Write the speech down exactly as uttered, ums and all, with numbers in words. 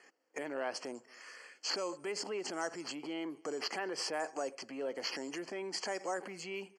Interesting. So basically it's an R P G game, but it's kind of set like to be like a Stranger Things type R P G.